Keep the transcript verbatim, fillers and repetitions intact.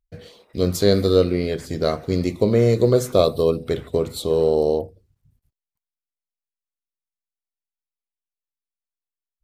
Non sei andato all'università, quindi come com'è stato il percorso?